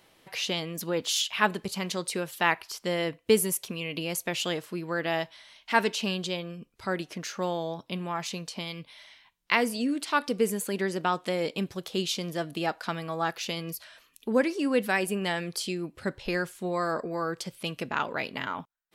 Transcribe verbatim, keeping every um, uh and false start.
actions which have the potential to affect the business community, especially if we were to have a change in party control in Washington. As you talk to business leaders about the implications of the upcoming elections, what are you advising them to prepare for or to think about right now?